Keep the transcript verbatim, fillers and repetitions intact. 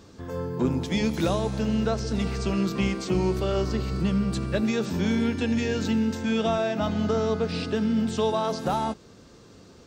Und wir glaubten, dass nichts uns die Zuversicht nimmt, denn wir fühlten, wir sind füreinander bestimmt, so war's da.